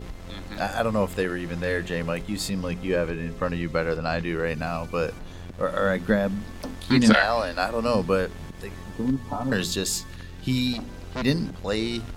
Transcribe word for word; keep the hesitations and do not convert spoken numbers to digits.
Mm-hmm. I, I don't know if they were even there, J. Mike. You seem like you have it in front of you better than I do right now, but or, or I grabbed Keenan Allen. I don't know, but like, James Conner is just he. He didn't play